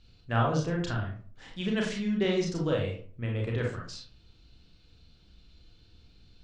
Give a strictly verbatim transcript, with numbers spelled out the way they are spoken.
Now is their time. Even a few days' delay may make a difference.